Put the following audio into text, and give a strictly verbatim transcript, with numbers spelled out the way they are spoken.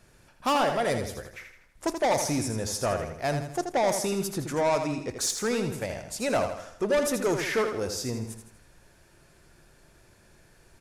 Hi, my name is Rich. Football season is starting, and football seems to draw the extreme fans. You know, the ones who go shirtless in